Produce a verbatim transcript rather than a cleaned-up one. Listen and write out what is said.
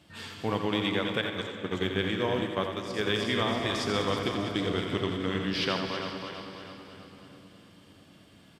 una politica attenta su quello che è i territori, fatta sia dai privati e sia da parte pubblica per quello che noi riusciamo a